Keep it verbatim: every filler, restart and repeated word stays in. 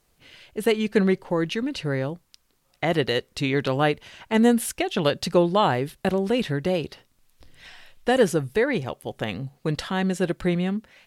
is that you can record your material, edit it to your delight, and then schedule it to go live at a later date. That is a very helpful thing when time is at a premium